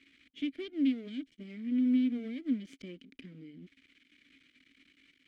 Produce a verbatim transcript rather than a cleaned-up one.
She couldn't be left there, and no matter where the mistake had come in.